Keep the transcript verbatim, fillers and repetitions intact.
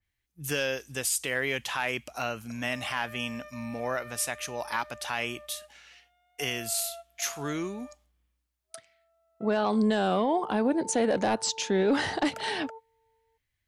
the the stereotype of men having more of a sexual appetite is true? Well, no, I wouldn't say that that's true.